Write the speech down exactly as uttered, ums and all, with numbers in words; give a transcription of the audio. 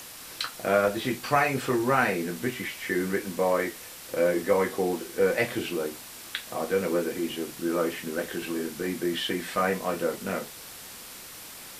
Uh, this is Praying for Rain, a British tune written by uh, a guy called uh, Eckersley. I don't know whether he's a relation of Eckersley of B B C fame, I don't know.